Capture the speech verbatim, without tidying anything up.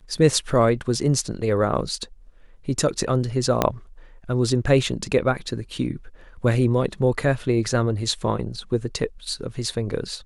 Smith's pride was instantly aroused. He tucked it under his arm and was impatient to get back to the cube, where he might more carefully examine his finds with the tips of his fingers.